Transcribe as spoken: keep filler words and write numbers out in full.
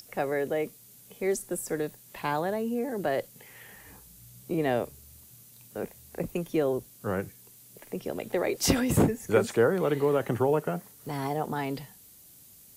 covered. Like, here's the sort of palette I hear, but, you know, I think you'll right. I think you'll make the right choices. Is that scary, letting go of that control like that? Nah, I don't mind.